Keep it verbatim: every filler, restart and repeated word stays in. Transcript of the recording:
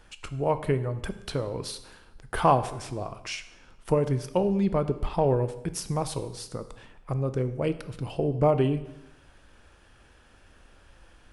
To walking on tiptoes, the calf is large, for it is only by the power of its muscles that, under the weight of the whole body,